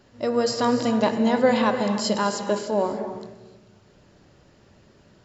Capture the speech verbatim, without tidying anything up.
It was something that never happened to us before.